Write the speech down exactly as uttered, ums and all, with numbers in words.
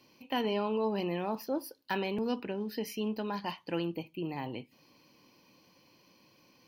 La ingesta de hongos venenosos a menudo produce síntomas gastrointestinales.